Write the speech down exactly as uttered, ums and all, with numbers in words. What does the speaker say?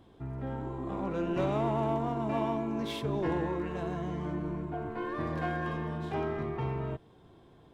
All along the shoreline,